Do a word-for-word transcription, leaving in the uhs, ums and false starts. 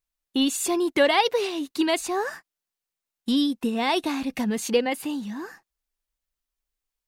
一緒にドライブへ行きましょう。いい出会いがあるかもしれませんよ。